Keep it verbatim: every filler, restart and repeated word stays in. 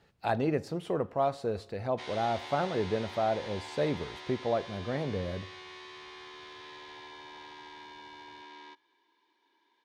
I needed some sort of process to help what I finally identified as savers, people like my granddad